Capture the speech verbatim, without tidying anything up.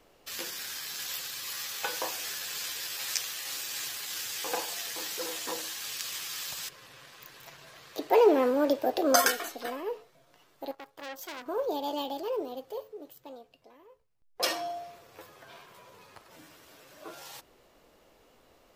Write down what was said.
இப்போ நம்ம மூடி போட்டு மூடி வச்சிடலாம். ஒரு பத்து நிமிஷம் ஆகும். இடையில இடையில நம்ம எடுத்து மிக்ஸ் பண்ணி விட்டுக்கலாம்.